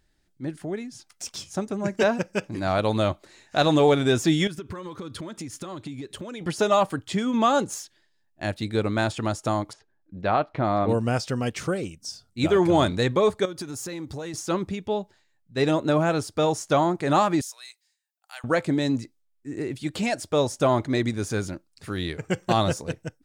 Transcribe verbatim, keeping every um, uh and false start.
mid forties, something like that. No, I don't know. I don't know what it is. So use the promo code twenty stonk. You get twenty percent off for two months after you go to master my stonks dot com or master my trades. Either one. They both go to the same place. Some people, they don't know how to spell stonk. And obviously, I recommend, if you can't spell stonk, maybe this isn't for you, honestly.